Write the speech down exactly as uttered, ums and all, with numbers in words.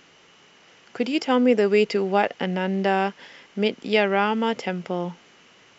Could YOU Tell Me The Way to Wat Ananda Metyarama Temple